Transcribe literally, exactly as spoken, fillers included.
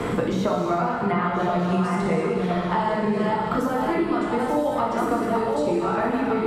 genre now than I used to, because um, I pretty much, before I discovered BookTube, I only really